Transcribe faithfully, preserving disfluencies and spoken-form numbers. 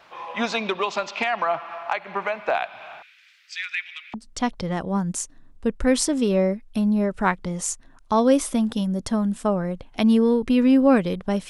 Using the RealSense camera, I can prevent that. So you're able to detect it at once, but persevere in your practice, always thinking the tone forward, and you will be rewarded by